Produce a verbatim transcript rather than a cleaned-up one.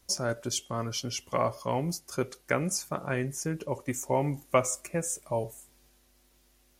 Außerhalb des spanischen Sprachraums tritt ganz vereinzelt auch die Form Vázquez auf.